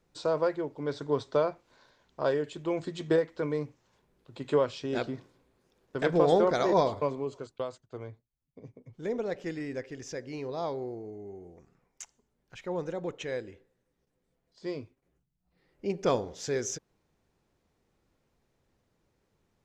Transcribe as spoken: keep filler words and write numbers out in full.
começar, vai que eu começo a gostar. Aí eu te dou um feedback também do que, que eu achei É, aqui. Também é faço até bom, uma cara. playlist com Ó, as músicas clássicas também. lembra daquele, daquele ceguinho lá, o... Acho que é o Andrea Bocelli. Sim. Então, você